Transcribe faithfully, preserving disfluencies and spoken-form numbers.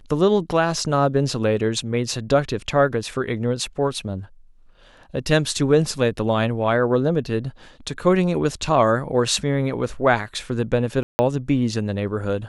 The little glass knob insulators made seductive targets for ignorant sportsmen. Attempts to insulate the line wire were limited to coating it with tar or smearing it with wax for the benefit of all the bees in the neighborhood.